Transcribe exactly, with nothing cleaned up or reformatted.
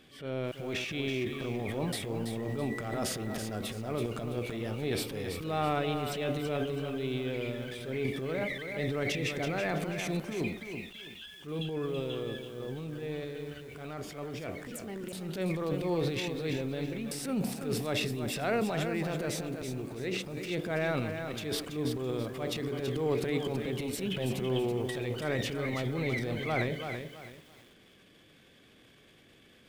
Să o și promovăm, să o omologăm ca rasă internațională, deocamdată ea nu este. La inițiativa domnului Sorin Florea, pentru acești canari am făcut și un club. Clubul român de canari slavojarc. Suntem vreo douăzeci și doi de membri, sunt câțiva și din țară, majoritatea sunt din București. În fiecare an acest club face câte două, trei competiții pentru selectarea celor mai bune exemplare.